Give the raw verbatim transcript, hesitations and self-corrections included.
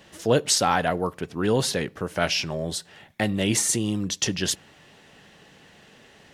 Flip side, I worked with real estate professionals, and they seemed to just